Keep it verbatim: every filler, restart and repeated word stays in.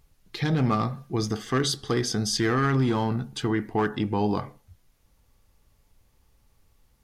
Kenema was the first place in Sierra Leone to report Ebola.